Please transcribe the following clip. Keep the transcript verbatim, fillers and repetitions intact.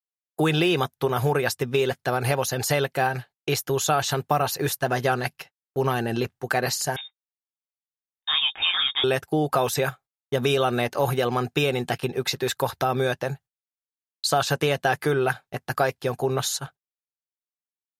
Kuin liimattuna hurjasti viilettävän hevosen selkään istuu Sashan paras ystävä Janek, punainen lippu kädessään. Olleet kuukausia ja viilanneet ohjelman pienintäkin yksityiskohtaa myöten. Sasha tietää kyllä, että kaikki on kunnossa.